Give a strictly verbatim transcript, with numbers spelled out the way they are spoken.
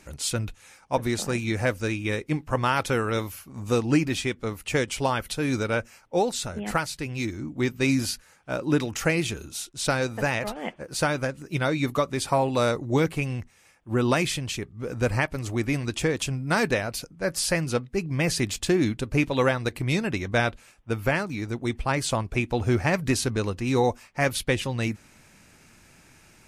And obviously you have the uh, imprimatur of the leadership of church life too that are also yeah. trusting you with these uh, little treasures so That's that, right. so that, you know, you've got this whole uh, working relationship that happens within the church. And no doubt that sends a big message too to people around the community about the value that we place on people who have disability or have special needs.